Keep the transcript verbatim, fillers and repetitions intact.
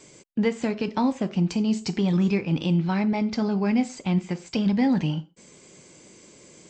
The circuit also continues to be a leader in environmental awareness and sustainability.